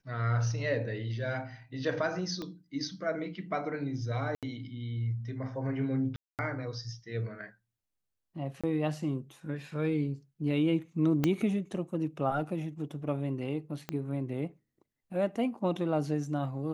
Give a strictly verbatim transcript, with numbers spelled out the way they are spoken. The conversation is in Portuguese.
Ah, sim, é. Daí já eles já fazem isso isso para meio que padronizar e, e ter uma forma de monitorar, né, o sistema, né? É, foi assim, foi, foi. E aí, no dia que a gente trocou de placa, a gente botou pra vender, conseguiu vender. Eu até encontro ele às vezes na rua,